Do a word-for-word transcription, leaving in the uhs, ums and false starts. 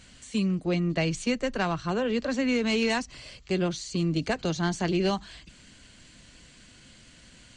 cincuenta y siete trabajadores y otra serie de medidas que los sindicatos han salido